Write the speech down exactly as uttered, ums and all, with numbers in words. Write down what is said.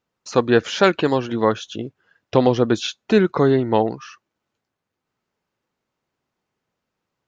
sobie wszelkie możliwości, to może być tylko jej mąż.